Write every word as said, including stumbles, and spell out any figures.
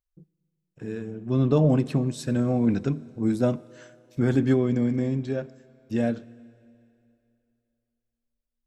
Ee, bunu da on iki on üç sene oynadım. O yüzden böyle bir oyun oynayınca diğer